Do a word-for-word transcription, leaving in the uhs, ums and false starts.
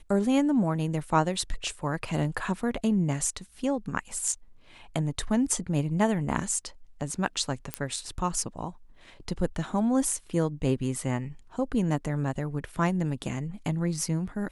Early in the morning, their father's pitchfork had uncovered a nest of field mice, and the twins had made another nest, as much like the first as possible, to put the homeless field babies in, hoping that their mother would find them again and resume her